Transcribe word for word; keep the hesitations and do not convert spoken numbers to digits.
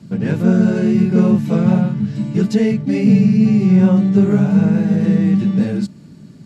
Whenever you go far, you'll take me on the ride, and there's